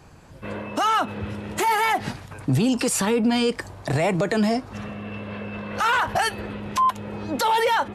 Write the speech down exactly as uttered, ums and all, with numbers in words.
हाँ, है, है। व्हील के साइड में एक रेड बटन है। आ, दबा दिया।